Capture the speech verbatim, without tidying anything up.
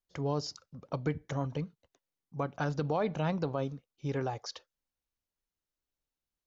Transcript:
was a bit daunting, but as the boy drank the wine, he relaxed.